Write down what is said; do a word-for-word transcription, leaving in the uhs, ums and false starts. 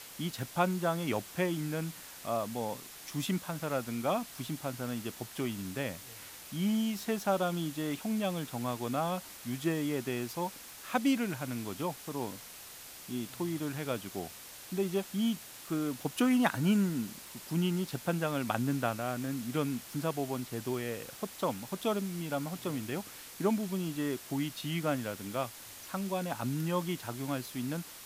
이 재판장의 옆에 있는 어, 뭐 주심 판사라든가 부심 판사는 이제 법조인인데 이 세 사람이 이제 형량을 정하거나 유죄에 대해서 합의를 하는 거죠. 서로 이 토의를 해가지고. 근데 이제 이 그 법조인이 아닌 그 군인이 재판장을 맡는다라는 이런 군사법원 제도의 허점, 허점이라면 허점인데요. 이런 부분이 이제 고위 지휘관이라든가 상관의 압력이 작용할 수 있는